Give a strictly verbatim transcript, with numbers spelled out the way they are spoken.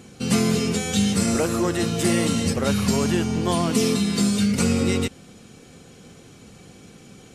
Проходит день, проходит ночь.